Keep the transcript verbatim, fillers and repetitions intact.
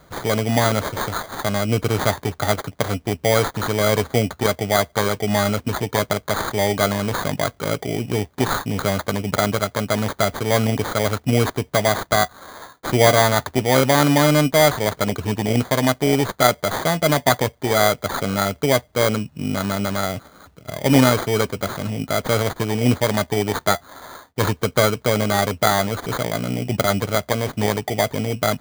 silloin niin kuin mainoksessa sanoo, että nyt rysähti kahdeksankymmentä prosenttia pois, niin silloin eri funktio kuin vaikka joku mainos, missä lukee pelkkä slogania, missä on vaikka joku julkis, niin se on sitä niin kuin brändirakentamista, että silloin niin kuin sellaisesta muistuttavasta suoraan aktivoivaan mainontaa, sellaista niin kuin informatiivista, että tässä on tämä paketti ja tässä on nämä tuotteen, nämä, nämä ominaisuudet ja tässä on hinta, että se on sellaista hyvin informatiivista. Ja sitten toinen ääripää on just sellainen niin kuin brändirakennus, mielikuvat ja niin päin